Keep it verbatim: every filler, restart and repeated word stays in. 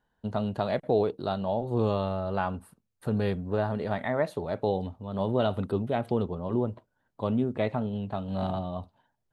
thằng thằng Apple ấy là nó vừa làm phần mềm vừa làm điều hành iOS của Apple mà, mà nó vừa làm phần cứng cho iPhone của nó luôn. Còn như cái thằng thằng ờ,